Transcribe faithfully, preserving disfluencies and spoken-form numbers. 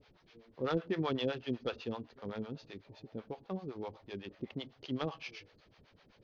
On a un témoignage d'une patiente quand même, hein, c'est c'est important de voir qu'il y a des techniques qui marchent.